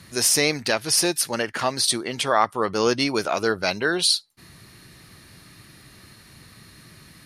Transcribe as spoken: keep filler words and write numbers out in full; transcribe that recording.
the same deficits when it comes to interoperability with other vendors?